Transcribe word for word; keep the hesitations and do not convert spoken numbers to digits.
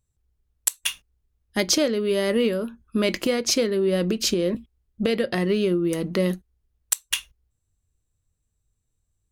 Acel i wi aryo med ki acel i wi abicel bedo aryo i wi adek.